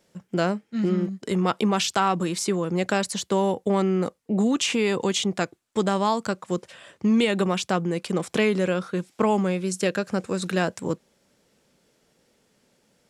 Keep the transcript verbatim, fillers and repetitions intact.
да, mm-hmm. и, и масштабы, и всего. И мне кажется, что он Гуччи очень так подавал, как вот мега-масштабное кино в трейлерах и в промо, и везде. Как, на твой взгляд, вот